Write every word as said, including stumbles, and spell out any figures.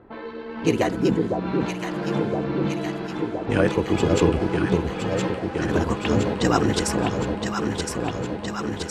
Geri geldin değil mi? Geri geldin değil mi? Geri geldin değil mi? Nihayet korktuğum soruyu sordum. Nihayet korktuğum soruyu sordum. Yani bana korktuğun cevabını vereceksin. Cevabını vereceksin. Cevabını vereceksin.